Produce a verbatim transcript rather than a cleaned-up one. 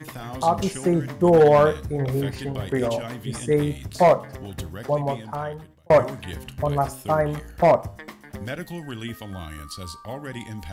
How to say door in Haitian Creole? You say pot. One more time, pot. One last time, pot. Medical Relief Alliance has already impacted